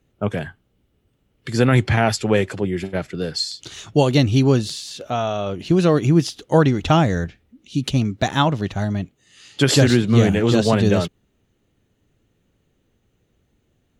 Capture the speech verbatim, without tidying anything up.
Okay. Because I know he passed away a couple years after this. Well, again, he was uh, he was already, he was already retired. He came out of retirement just, just to do his movie. Yeah, it was a one and done. This.